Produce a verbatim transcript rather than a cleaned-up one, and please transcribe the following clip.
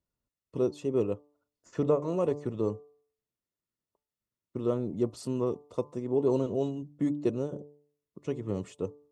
Pra- Şey böyle. Kürdan var ya, kürdan. Kürdan yapısında tatlı gibi oluyor. Onun, onun büyüklerini uçak yapıyorum işte.